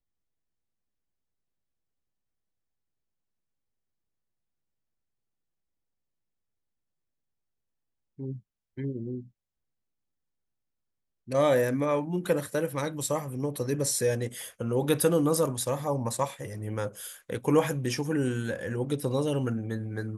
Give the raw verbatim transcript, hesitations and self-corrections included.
مم. مم. اه يعني ما- ممكن اختلف معاك بصراحة في النقطة دي، بس يعني ان وجهتين النظر بصراحة هم صح، يعني ما كل واحد بيشوف ال- ال- وجهة النظر من من